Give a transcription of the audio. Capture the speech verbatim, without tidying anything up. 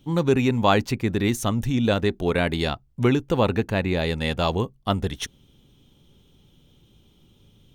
വർണ്ണവെറിയൻ വാഴ്ചയ്ക്കെതിരെ സന്ധിയില്ലാതെ പോരാടിയ വെളുത്ത വർഗക്കാരിയായ നേതാവ് അന്തരിച്ചു